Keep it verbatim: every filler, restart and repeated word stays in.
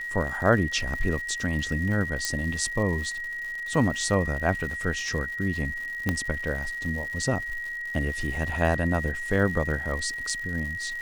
For a hardy chap, he looked strangely nervous and indisposed, so much so that after the first short greeting, the inspector asked him what was up, and if he had had another Fairbrother House experience.